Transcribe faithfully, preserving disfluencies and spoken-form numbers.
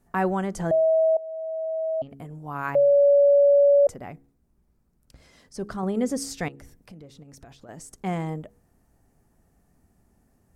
I want to tell you and why today. So Colleen is a strength conditioning specialist, and